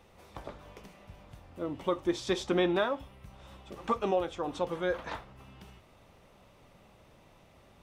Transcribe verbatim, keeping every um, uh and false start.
And plug this system in now. So I put the monitor on top of it.